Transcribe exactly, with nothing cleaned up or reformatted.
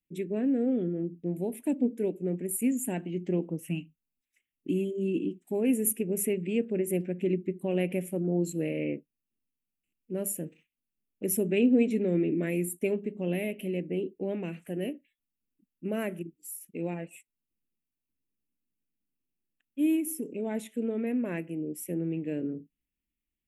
Digo, ah, não, não, não vou ficar com troco, não preciso, sabe, de troco, assim. E, e coisas que você via, por exemplo, aquele picolé que é famoso, é... Nossa, eu sou bem ruim de nome, mas tem um picolé que ele é bem... Uma marca, né? Magnus, eu acho. Isso, eu acho que o nome é Magnus, se eu não me engano.